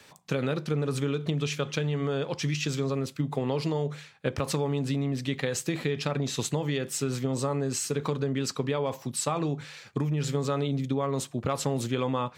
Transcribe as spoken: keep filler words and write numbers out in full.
trener, trener z wieloletnim doświadczeniem, oczywiście związany z piłką nożną, pracował między innymi z G K S Tychy, Czarni Sosnowiec, związany z rekordem Bielsko-Biała w futsalu, również związany indywidualną współpracą z wieloma